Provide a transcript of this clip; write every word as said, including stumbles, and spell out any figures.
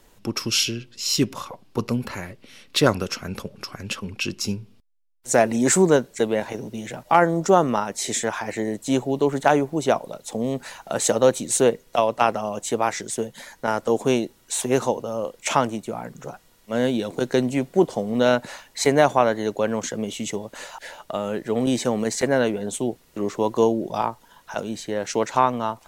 不出师、戏不好、不登台这样的传统传承至今。在黎叔的这边黑土地上，二人转嘛，其实还是几乎都是家喻户晓的，从呃小到几岁到大到七八十岁，那都会随口的唱几句二人转。我们也会根据不同的现代化的这些观众审美需求，呃，融入一些我们现在的元素，比如说歌舞啊，还有一些说唱啊，